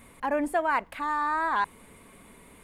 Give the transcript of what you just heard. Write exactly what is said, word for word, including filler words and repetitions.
อรุณสวัสดิ์ค่ะ